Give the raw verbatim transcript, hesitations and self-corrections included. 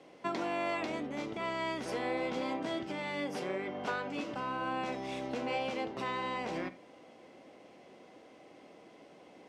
We're in the desert, in the desert, Bamidbar, you made a pattern.